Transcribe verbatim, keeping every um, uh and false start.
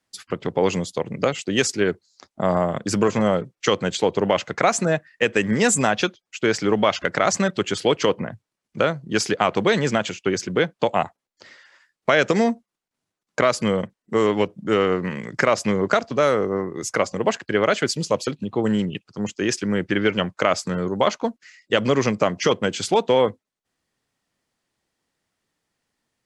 в противоположную сторону, да, что если э, изображено четное число, то рубашка красная, это не значит, что если рубашка красная, то число четное. Да? Если А, то Б, не значит, что если Б, то А. Поэтому красную, э, вот, э, красную карту, да, э, с красной рубашкой переворачивать смысла абсолютно никакого не имеет, потому что если мы перевернем красную рубашку и обнаружим там четное число, то